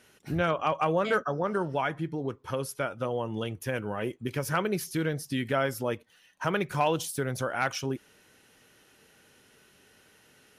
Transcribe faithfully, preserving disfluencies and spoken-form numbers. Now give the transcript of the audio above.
No, I, I wonder. And, I wonder why people would post that though on LinkedIn, right? Because how many students do you guys like? How many college students are actually